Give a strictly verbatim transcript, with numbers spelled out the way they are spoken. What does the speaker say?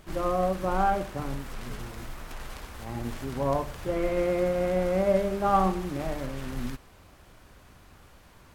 love our country, and to walk there long, narrow